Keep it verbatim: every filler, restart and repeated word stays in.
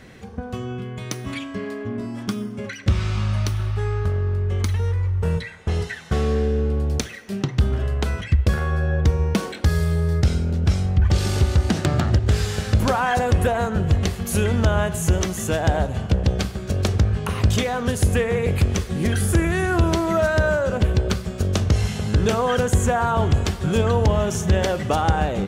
Brighter than tonight's sunset, I can't mistake you silhouette. Know the sound, no one's nearby.